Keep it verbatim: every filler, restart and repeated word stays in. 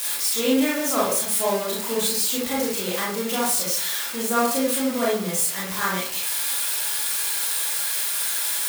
Streaming results have followed a course of stupidity and injustice resulting from blindness and panic.